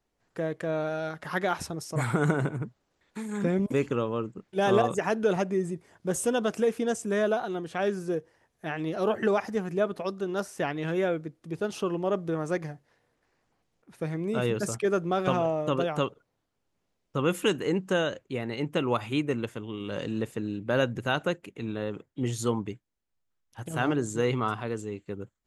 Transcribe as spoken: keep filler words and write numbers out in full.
ك ك كحاجه احسن الصراحه. فاهمني؟ فكرة برضه لا لا اه. اذي حد ولا حد يأذيني. بس انا بتلاقي في ناس اللي هي لا انا مش عايز يعني اروح لوحدي، فتلاقيها بتعض الناس، يعني هي بت... بتنشر المرض بمزاجها. فاهمني؟ في ايوه ناس صح. كده طب دماغها طب ضايعه. طب طب افرض انت يعني انت الوحيد اللي في ال... اللي في البلد بتاعتك اللي مش زومبي، يا نهار هتتعامل ازاي ابيض. مع حاجة زي كده؟